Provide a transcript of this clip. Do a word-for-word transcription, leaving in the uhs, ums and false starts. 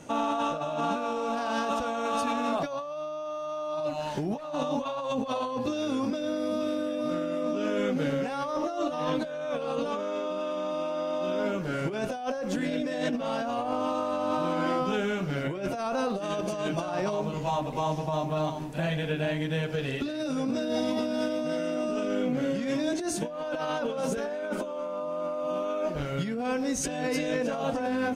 Whoa, whoa, whoa, blue moon. Now I'm no longer alone. Without a dream in my heart. Without a love of my own. Blue moon. You knew just what I was there for. You heard me saying a prayer.